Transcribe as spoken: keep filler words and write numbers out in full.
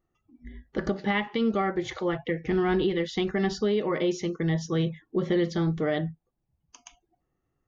The compacting garbage collector can run either synchronously or asynchronously within its own thread.